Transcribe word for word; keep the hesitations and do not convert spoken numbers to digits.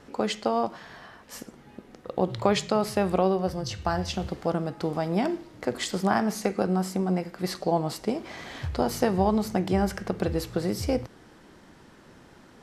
кој што од кој што се вродува, значи, паничното пореметување. Како што знаеме, секој од нас има некакви склоности. Тоа се во однос на генетската предиспозиција.